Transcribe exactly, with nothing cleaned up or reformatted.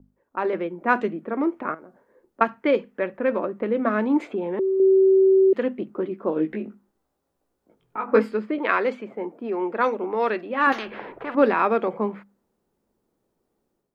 Alle ventate di tramontana batté per tre volte le mani insieme tre piccoli colpi. A questo segnale si sentì un gran rumore di ali che volavano con